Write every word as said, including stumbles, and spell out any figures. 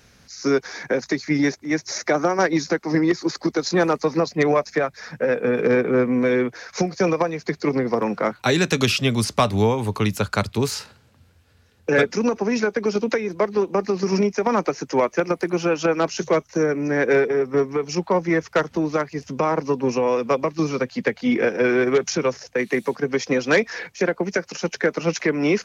w tej chwili jest, jest skazana i, że tak powiem, jest uskuteczniana, co znacznie ułatwia e, e, e, funkcjonowanie w tych trudnych warunkach. A ile tego śniegu spadło w okolicach Kartus? E, trudno powiedzieć, dlatego że tutaj jest bardzo, bardzo zróżnicowana ta sytuacja, dlatego że, że na przykład e, w, w Żukowie, w Kartuzach jest bardzo dużo, bardzo duży taki, taki e, przyrost tej, tej pokrywy śnieżnej. W Sierakowicach troszeczkę, troszeczkę mniej. W